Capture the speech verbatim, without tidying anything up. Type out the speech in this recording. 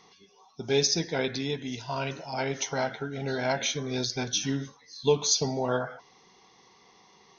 The basic idea behind eye tracker interaction is that you look somewhere.